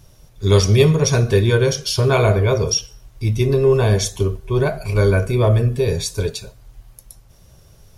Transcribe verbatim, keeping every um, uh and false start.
Los miembros anteriores son alargados y tienen una estructura relativamente estrecha.